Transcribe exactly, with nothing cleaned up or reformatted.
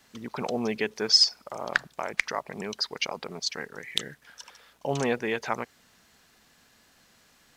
you can only get this uh, by dropping nukes, which I'll demonstrate right here. Only at the atomic